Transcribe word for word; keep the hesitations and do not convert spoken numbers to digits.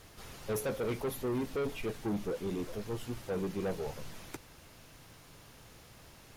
È stato ricostruito il circuito elettrico sul foglio di lavoro.